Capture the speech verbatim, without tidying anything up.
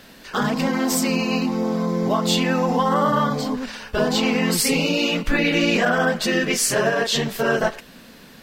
I can see what you want, but you seem pretty young to be searching for that